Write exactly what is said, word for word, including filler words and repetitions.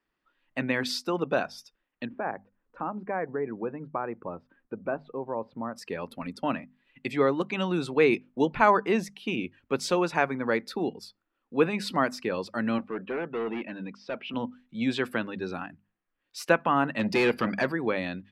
And they're still the best. In fact, Tom's Guide rated Withings Body Plus the best overall Smart Scale twenty twenty. If you are looking to lose weight, willpower is key, but so is having the right tools. Withings Smart Scales are known for durability and an exceptional, user-friendly design. Step on and data from every weigh-in